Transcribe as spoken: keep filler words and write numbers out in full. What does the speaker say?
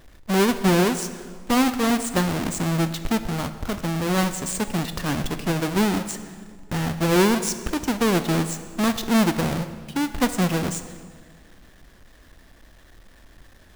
No hills, or grass valleys in which people are puddling the rice a second time to kill the weeds. Bad roads, pretty villages, much indigo, few passengers,